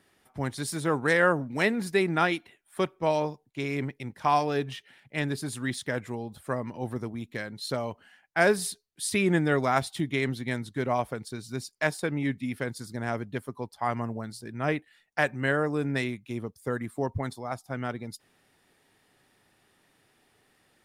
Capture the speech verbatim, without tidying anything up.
points. This is a rare Wednesday night football game in college, and this is rescheduled from over the weekend. So as seen in their last two games against good offenses, this S M U defense is going to have a difficult time on Wednesday night. At Maryland, they gave up thirty-four points last time out against